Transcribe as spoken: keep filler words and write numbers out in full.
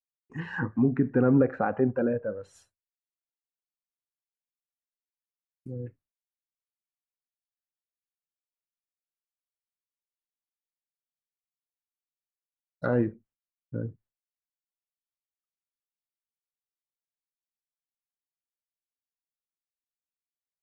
ممكن تنام لك ساعتين ثلاثة بس. ايوه. أيوة.